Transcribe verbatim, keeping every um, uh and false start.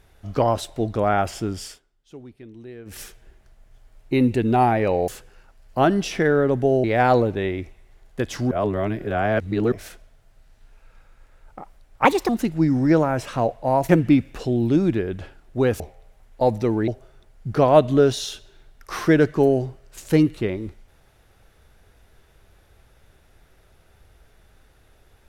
gospel glasses so we can live in denial of uncharitable reality that's real on it. I have life. I just don't think we realize how often can be polluted with of the real, godless, critical thinking.